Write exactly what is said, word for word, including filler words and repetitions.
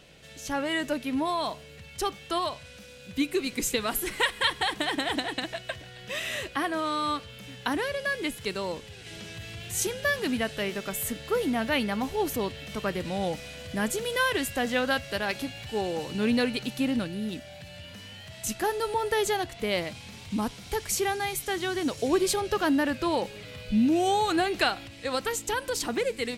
喋る時もちょっとビクビクしてますあのー、あるあるなんですけど、新番組だったりとかすっごい長い生放送とかでも馴染みのあるスタジオだったら結構ノリノリでいけるのに、時間の問題じゃなくて全く知らないスタジオでのオーディションとかになると、もうなんかえ私ちゃんと喋れてる